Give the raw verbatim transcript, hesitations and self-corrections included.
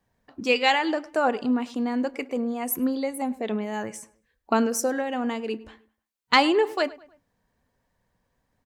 Llegar al doctor imaginando que tenías miles de enfermedades, cuando solo era una gripa. Ahí no fue